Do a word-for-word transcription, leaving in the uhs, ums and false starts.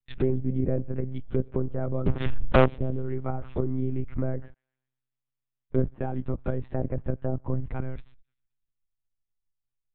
pénzügyi rendszer egyik központjában January Warfon nyílik meg. Összeállította és szerkesztette a CoinColors.